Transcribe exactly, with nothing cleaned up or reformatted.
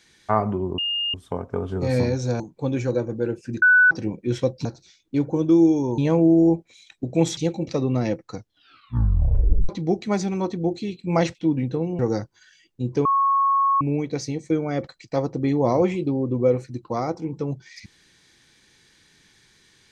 Ah, do, só aquela É, geração. exato. Quando eu jogava Battlefield quatro, eu só tinha. Eu quando tinha o, o console, tinha computador na época. Notebook, mas era um notebook mais tudo, então não jogar. Então, muito assim, foi uma época que tava também o auge do, do Battlefield quatro, então